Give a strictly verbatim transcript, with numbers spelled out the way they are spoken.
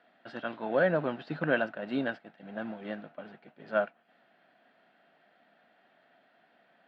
hacer algo bueno. Por ejemplo, estoy con lo de las gallinas que terminan muriendo, parece que pesar.